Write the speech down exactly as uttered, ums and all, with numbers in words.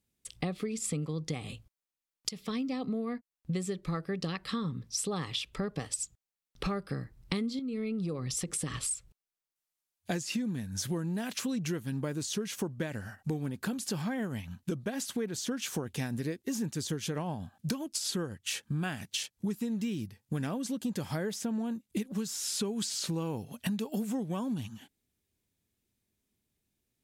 every single day. To find out more, visit parker.com slash purpose. Parker, engineering your success. As humans, we're naturally driven by the search for better. But when it comes to hiring, the best way to search for a candidate isn't to search at all. Don't search, match with Indeed. When I was looking to hire someone, it was so slow and overwhelming.